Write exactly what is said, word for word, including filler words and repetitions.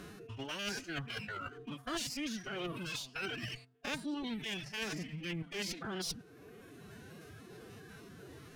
Blaster Maker. The first season trailer for this movie absolutely fantastic and basic principle.